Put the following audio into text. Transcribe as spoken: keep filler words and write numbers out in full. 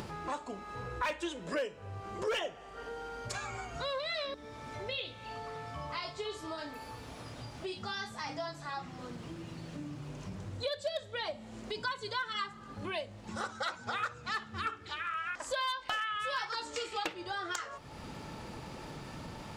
Aku, I choose brain. Brain! Mm-hmm. Me, I choose money. Because I don't have money. You choose brain because you don't have brain. So, two of us choose what we don't have.